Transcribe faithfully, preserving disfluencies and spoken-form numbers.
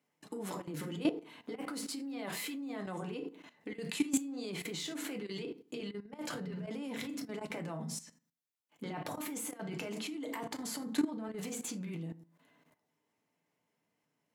ouvre les volets, la costumière finit un ourlet, le cuisinier fait chauffer le lait et le maître de ballet rythme la cadence. La professeure de calcul attend son tour dans le vestibule.